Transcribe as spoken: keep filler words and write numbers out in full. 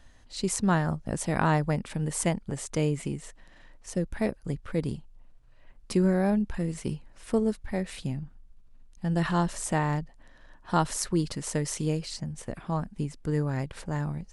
She smiled as her eye went from the scentless daisies, so proudly pretty, to her own posy, full of perfume, and the half-sad, half-sweet associations that haunt these blue-eyed flowers.